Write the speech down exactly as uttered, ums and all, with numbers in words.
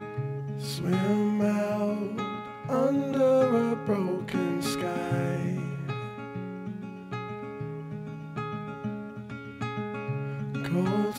Swim out under a broken sky. Cold